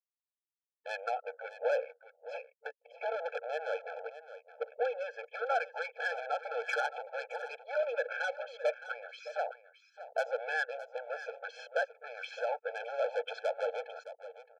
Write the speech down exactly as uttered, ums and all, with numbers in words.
and not in a good way. But you gotta look at men right now. The point is, if you're not a great man, you're not going to attract a great woman. If you don't even have respect for yourself as a man, and listen, respect for yourself, and I realize I just got right into stuff.